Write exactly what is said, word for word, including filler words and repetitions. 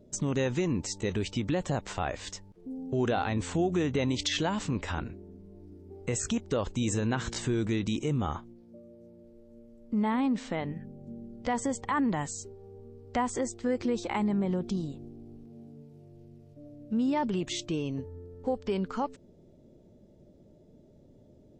nur der Wind, der durch die Blätter pfeift. Oder ein Vogel, der nicht schlafen kann. Es gibt doch diese Nachtvögel, die immer... Nein, Finn. Das ist anders. Das ist wirklich eine Melodie. Mia blieb stehen, hob den Kopf